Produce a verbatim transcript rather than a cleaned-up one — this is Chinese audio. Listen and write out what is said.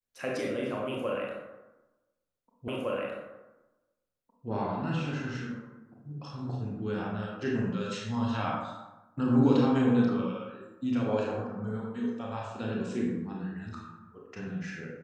才捡了一条命回来的，命回来的。哇，那确实是很恐怖呀。那这种的情况下，那如果他没有那个医疗保险，或者没有没有办法负担这个费用的话，那人可能会真的是